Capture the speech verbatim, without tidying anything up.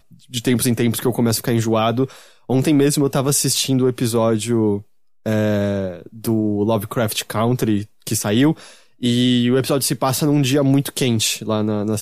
de tempos em tempos que eu começo a ficar enjoado. Ontem mesmo eu tava assistindo o episódio é, do Lovecraft Country que saiu, e o episódio se passa num dia muito quente lá na, na